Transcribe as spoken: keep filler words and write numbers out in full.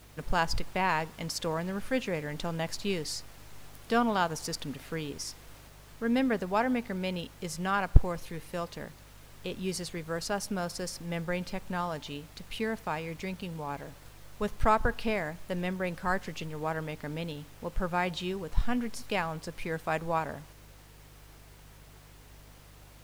in a plastic bag and store in the refrigerator until next use. Don't allow the system to freeze. Remember, the WaterMaker Mini is not a pour-through filter. It uses reverse osmosis membrane technology to purify your drinking water. With proper care, the membrane cartridge in your WaterMaker Mini will provide you with hundreds of gallons of purified water.